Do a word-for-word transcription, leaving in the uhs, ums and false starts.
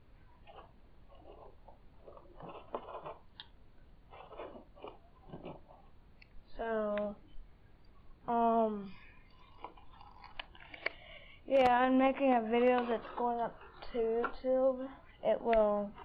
So, um, yeah, I'm making a video that's going up to YouTube. It will